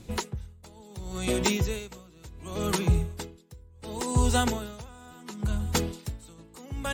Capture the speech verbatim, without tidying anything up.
Oh, you deserve all the glory. Oh,